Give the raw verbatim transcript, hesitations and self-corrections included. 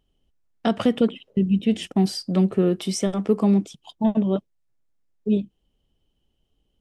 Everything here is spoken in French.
Après, toi, tu as l'habitude, je pense. Donc, euh, tu sais un peu comment t'y prendre. Oui.